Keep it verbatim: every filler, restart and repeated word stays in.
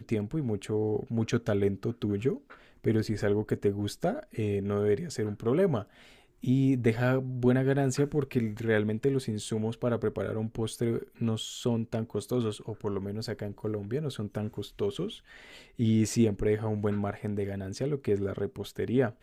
tiempo y mucho, mucho talento tuyo, pero si es algo que te gusta, eh, no debería ser un problema. Y deja buena ganancia porque realmente los insumos para preparar un postre no son tan costosos, o por lo menos acá en Colombia no son tan costosos, y siempre deja un buen margen de ganancia lo que es la repostería.